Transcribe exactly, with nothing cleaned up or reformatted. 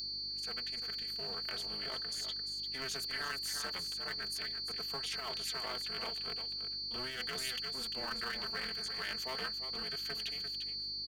seventeen fifty-four, as Louis Auguste. He was his parents' seventh pregnancy, but the first child to survive to adulthood. Louis Auguste was born during the reign of his grandfather, Louis the fifteenth.